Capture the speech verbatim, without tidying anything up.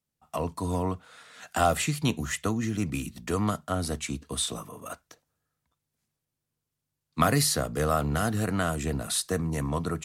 alkohol a všichni už toužili být doma a začít oslavovat. Marisa byla nádherná žena s temně modročervenými